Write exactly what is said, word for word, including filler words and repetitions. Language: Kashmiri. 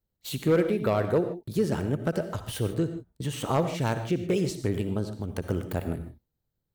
سیکیورٹی گارڈ گو یہ زاننہٕ پتہٕ افسردہ ز سُہ آو شہرچہِ بیٚیس بلڈنگہِ منٛز منتقل کرنہٕ۔